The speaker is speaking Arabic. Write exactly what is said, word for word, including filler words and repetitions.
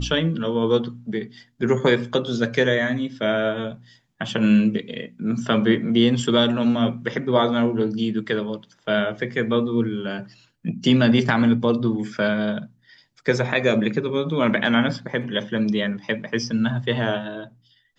شايم اللي هو برضه بي- بيروحوا يفقدوا الذاكرة يعني، ف عشان بي- فبينسوا بقى إن هما بيحبوا بعض من أول وجديد وكده برضه. ففكرة برضه ال- التيمة دي اتعملت برضه في في كذا حاجة قبل كده برضه. أنا ب- أنا عن نفسي بحب الأفلام دي يعني، بحب أحس إنها فيها